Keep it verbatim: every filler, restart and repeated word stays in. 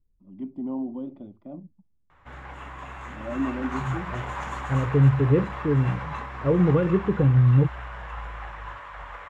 جبت منه موبايل كانت كام؟ أول موبايل جبته؟ انا كنت جبت ال- اول موبايل جبته كان نوكيا.